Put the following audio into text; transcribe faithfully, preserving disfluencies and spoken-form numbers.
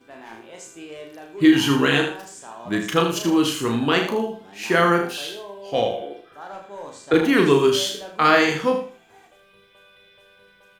Here's a rant that comes to us from Michael Sharips Hall. Uh, dear Lewis, I hope